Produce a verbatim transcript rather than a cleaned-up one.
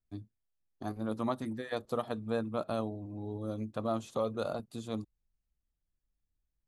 يعني الاوتوماتيك ديت راحت بال بقى، وانت بقى مش هتقعد بقى تشغل